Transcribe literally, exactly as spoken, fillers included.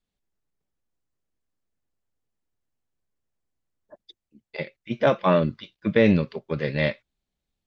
え、ピーターパン、ビッグベンのとこでね、